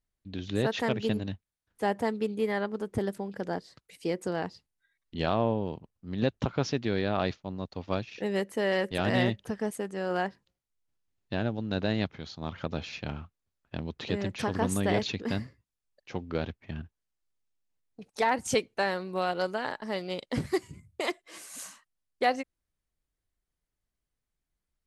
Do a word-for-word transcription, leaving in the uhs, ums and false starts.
Düzlüğe çıkar Zaten bin, kendini. zaten bindiğin araba da telefon kadar bir fiyatı var. Ya millet takas ediyor ya iPhone'la Tofaş. Evet, evet, Yani evet, takas ediyorlar. yani bunu neden yapıyorsun arkadaş ya? Yani bu tüketim Evet, takas çılgınlığı da etme. gerçekten çok garip yani. Gerçekten bu arada hani gerçekten